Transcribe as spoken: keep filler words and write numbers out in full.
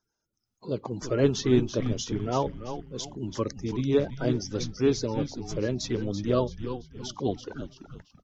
La conferència internacional es convertiria anys després en la Conferència Mundial Escolta.